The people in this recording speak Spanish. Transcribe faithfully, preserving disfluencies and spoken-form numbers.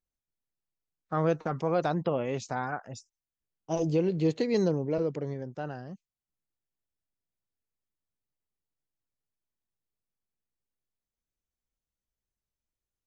Aunque tampoco tanto, eh, está, es- ah, yo, yo estoy viendo nublado por mi ventana, ¿eh?